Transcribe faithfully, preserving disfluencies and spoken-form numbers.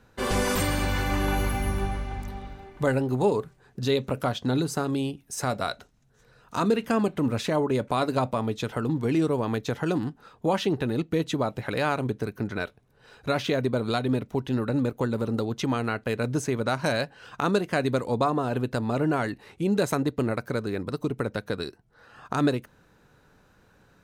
வழங்குவோர் ஜெயபிரகாஷ் நல்லுசாமி சாதாத். அமெரிக்கா மற்றும் ரஷ்யாவுடைய பாதுகாப்பு அமைச்சர்களும் வெளியுறவு அமைச்சர்களும் வாஷிங்டனில் பேச்சுவார்த்தைகளை ஆரம்பித்திருக்கின்றனர். ரஷ்ய அதிபர் விளாடிமிர் புட்டினுடன் மேற்கொள்ளவிருந்த உச்சி மாநாட்டை ரத்து செய்வதாக அமெரிக்க அதிபர் ஒபாமா அறிவித்த மறுநாள் இந்த சந்திப்பு நடக்கிறது என்பது குறிப்பிடத்தக்கது. அமெரிக்க